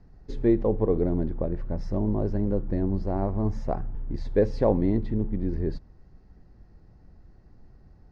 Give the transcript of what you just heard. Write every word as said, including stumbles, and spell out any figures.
Respeito ao programa de qualificação, nós ainda temos a avançar, especialmente no que diz respeito